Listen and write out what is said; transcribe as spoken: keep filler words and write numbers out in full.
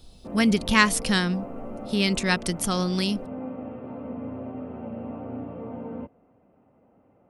"When did Cass come?" he interrupted sullenly.